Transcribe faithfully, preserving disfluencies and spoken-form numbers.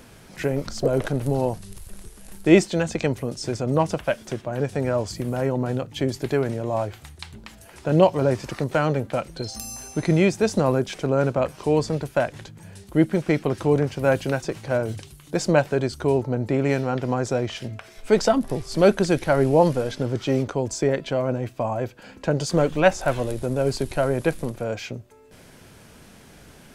drink, smoke and more. These genetic influences are not affected by anything else you may or may not choose to do in your life. They're not related to confounding factors. We can use this knowledge to learn about cause and effect, grouping people according to their genetic code. This method is called Mendelian randomization. For example, smokers who carry one version of a gene called C H R N A five tend to smoke less heavily than those who carry a different version.